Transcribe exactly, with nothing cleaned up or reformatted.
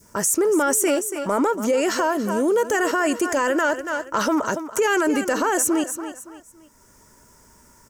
अस्मिन् मासे मम व्ययः न्यूनतरः इति कारणात् अहम् अत्यानन्दितः अस्मि।